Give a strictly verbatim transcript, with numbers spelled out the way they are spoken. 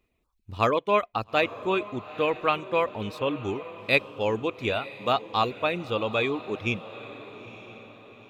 ভাৰতৰ আটাইতকৈ উত্তৰ প্ৰান্তৰ অঞ্চলবোৰ এক পৰ্বতীয়া বা আলপাইন জলবায়ুৰ অধীন।